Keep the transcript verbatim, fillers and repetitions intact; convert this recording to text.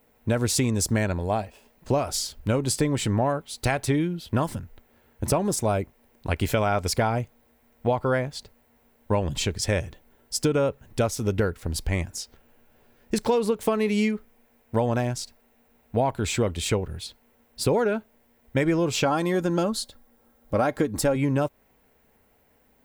Never seen this man in my life. Plus, no distinguishing marks, tattoos, nothing. It's almost like, like he fell out of the sky, Walker asked. Roland shook his head, stood up, and dusted the dirt from his pants. His clothes look funny to you? Roland asked. Walker shrugged his shoulders. Sorta. Maybe a little shinier than most. But I couldn't tell you nothing.